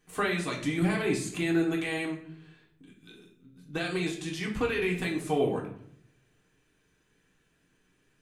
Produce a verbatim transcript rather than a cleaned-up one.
phrase, like, do you have any skin in the game? That means, did you put anything forward?